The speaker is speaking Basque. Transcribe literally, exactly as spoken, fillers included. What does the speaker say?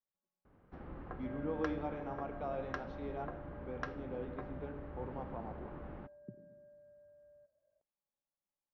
Hirurogeigarren hamarkadaren hasieran Berlinen eraiki zuten horma famatua.